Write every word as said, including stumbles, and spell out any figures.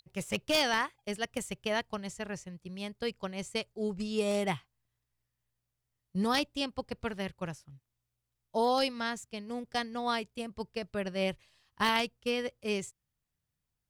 que se queda es la que se queda con ese resentimiento y con ese hubiera. No hay tiempo que perder, corazón. Hoy más que nunca no hay tiempo que perder. Hay que, es,